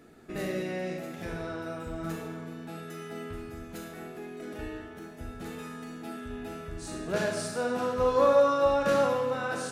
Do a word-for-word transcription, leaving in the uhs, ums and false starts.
Bless the Lord, oh my